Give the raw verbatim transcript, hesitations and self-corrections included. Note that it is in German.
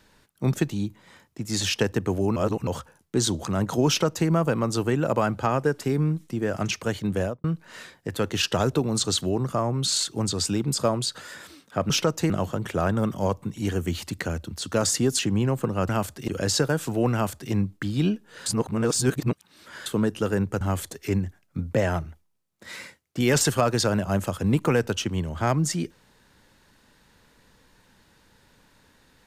Und für die, die diese Städte bewohnen, also noch besuchen. Ein Großstadtthema, wenn man so will, aber ein paar der Themen, die wir ansprechen werden, etwa Gestaltung unseres Wohnraums, unseres Lebensraums, haben Stadtthemen auch an kleineren Orten ihre Wichtigkeit. Und zu Gast hier Cimino von Wohnhaft S R F, wohnhaft in Biel, noch eine Vermittlerin wohnhaft in Bern. Die erste Frage ist eine einfache. Nicoletta Cimino, haben Sie